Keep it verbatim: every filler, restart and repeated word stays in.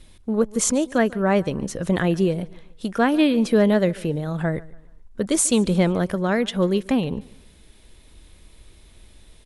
With the snake-like writhings of an idea, he glided into another female heart, but this seemed to him like a large holy fane.